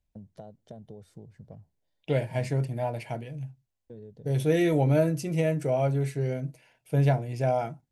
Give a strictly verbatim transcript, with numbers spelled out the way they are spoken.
大占多数是吧？对，还是有挺大的差别的。对对对。对，所以我们今天主要就是分享了一下。